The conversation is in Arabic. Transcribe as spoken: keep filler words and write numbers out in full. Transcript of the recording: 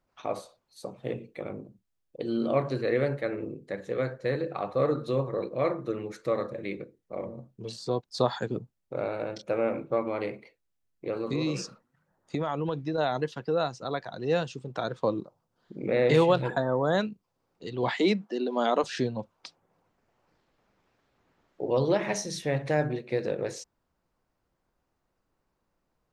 حصل صحيح الكلام ده. الأرض تقريبا كان ترتيبها التالت، عطارد زهرة الأرض المشتري تقريبا اه. بالظبط صح كده. فتمام برافو عليك. يلا في دورك. في معلومة جديدة عارفها كده، هسألك عليها شوف انت عارفها ولا لا. ايه هو ماشي حلو. الحيوان الوحيد اللي ما يعرفش ينط؟ والله حاسس سمعتها قبل كده بس.